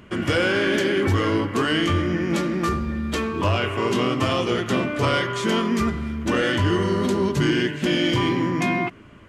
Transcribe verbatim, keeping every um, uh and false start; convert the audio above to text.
And they will bring life of another complexion where you'll be king.